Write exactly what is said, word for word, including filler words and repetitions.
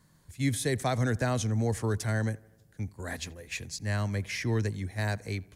If you've saved five hundred thousand dollars or more for retirement, congratulations. Now make sure that you have a